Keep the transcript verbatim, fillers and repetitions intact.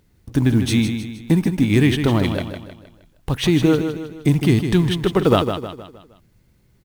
ത്തിന്റെ രുചി എനിക്ക് തീരെ ഇഷ്ടമായില്ല. പക്ഷെ ഇത് എനിക്ക് ഏറ്റവും ഇഷ്ടപ്പെട്ടതാണ്.